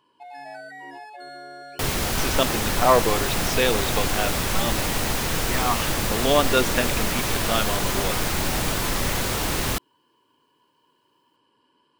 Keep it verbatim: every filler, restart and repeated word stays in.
This is something the powerboaters and sailors both have in common. Yeah. The lawn does tend to compete for time on the water.